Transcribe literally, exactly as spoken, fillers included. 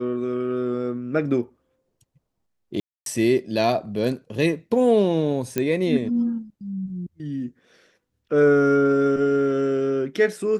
euh, McDo. Et c'est la bonne réponse. C'est gagné. Oui. Euh, quelle sauce